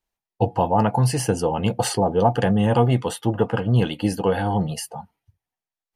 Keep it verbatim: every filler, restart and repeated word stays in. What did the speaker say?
Opava na konci sezóny oslavila premiérový postup do první ligy z druhého místa.